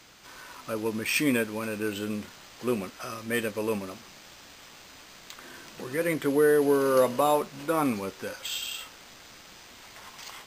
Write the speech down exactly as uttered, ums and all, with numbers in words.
I will machine it when it is in aluminum, uh, made of aluminum. We're getting to where we're about done with this.